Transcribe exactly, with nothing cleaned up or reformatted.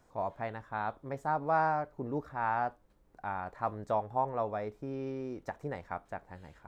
ขออภัยนะครับไม่ทราบว่าคุณลูกค้าทำจองห้องเราไว้ที่จากที่ไหนครับจากทางไหนครับ